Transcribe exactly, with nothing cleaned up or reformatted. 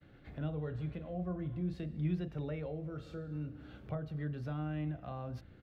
In other words, you can over reduce it, use it to lay over certain parts of your design. Uh,